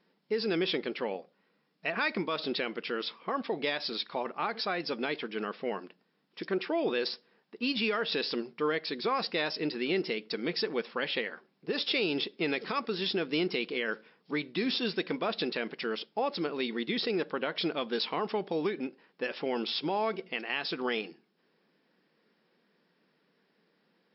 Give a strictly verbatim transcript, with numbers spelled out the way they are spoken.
is in emission control. At high combustion temperatures, harmful gases called oxides of nitrogen are formed. To control this, the E G R system directs exhaust gas into the intake to mix it with fresh air. This change in the composition of the intake air reduces the combustion temperatures, ultimately reducing the production of this harmful pollutant that forms smog and acid rain.